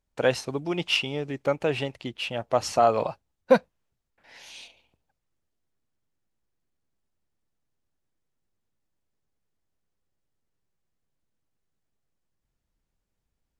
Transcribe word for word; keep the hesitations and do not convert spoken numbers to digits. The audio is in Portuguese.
Traz tudo bonitinho de tanta gente que tinha passado lá.